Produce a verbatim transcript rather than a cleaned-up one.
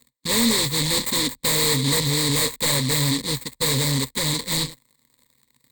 One is a multi-inspired luxury lifestyle brand, Ace as far as I understand, and